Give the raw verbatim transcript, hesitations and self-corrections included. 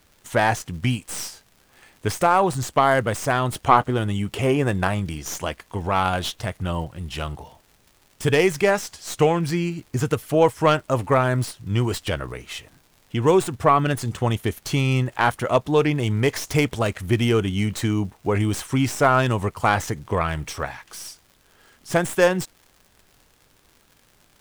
fast beats. The style was inspired by sounds popular in the U K in the nineties, like garage, techno, and jungle. Today's guest, Stormzy, is at the forefront of Grime's newest generation. He rose to prominence in twenty fifteen after uploading a mixtape-like video to YouTube where he was freestyling over classic Grime tracks. Since then,